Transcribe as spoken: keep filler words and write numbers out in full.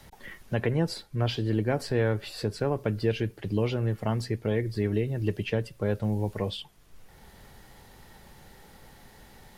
Наконец, наша делегация всецело поддерживает предложенный Францией проект заявления для печати по этому вопросу.